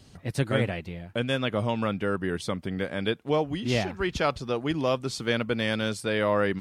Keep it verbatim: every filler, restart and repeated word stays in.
It's a great and, idea. And then like a home run derby or something to end it. Well, we yeah. should reach out to the – we love the Savannah Bananas. They are a